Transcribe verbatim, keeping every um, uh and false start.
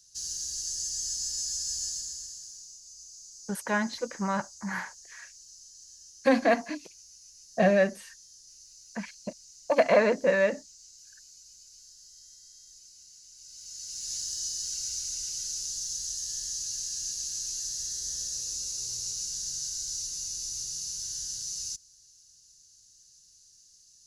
Kıskançlık mı? Evet. Evet, evet.